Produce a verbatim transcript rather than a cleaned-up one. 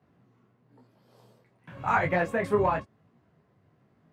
All right, guys, thanks for watching.